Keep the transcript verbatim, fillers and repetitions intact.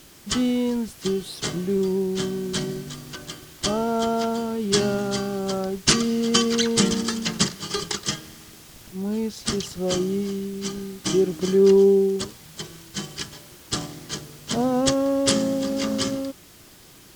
Jeans blue, один мысли свои терплю.